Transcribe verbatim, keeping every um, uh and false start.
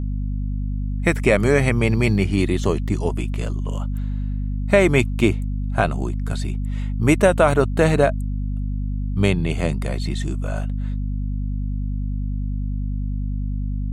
Hetkeä myöhemmin Minni-hiiri soitti ovikelloa. Hei Mikki, hän huikkasi. Mitä tahdot tehdä? Minni henkäisi syvään.